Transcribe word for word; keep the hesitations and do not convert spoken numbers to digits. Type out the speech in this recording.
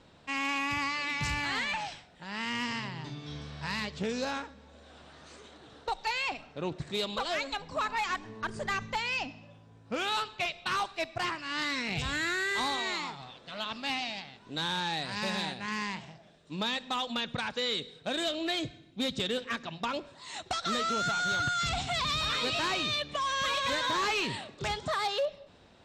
à chưa tục đi rụt kia mới anh nhầm khoa đây anh anh sẽ đạp đi hướng cái bao cái pra này à cho là mẹ này này mẹ bao mẹ pra thì riêng đi vì chỉ riêng a cầm băng này chùa sạ thiềm về tay về tay bên thầy